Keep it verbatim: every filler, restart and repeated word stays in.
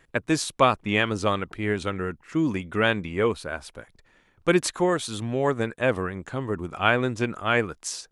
At this spot, the Amazon appears under a truly grandiose aspect, but its course is more than ever encumbered with islands and islets,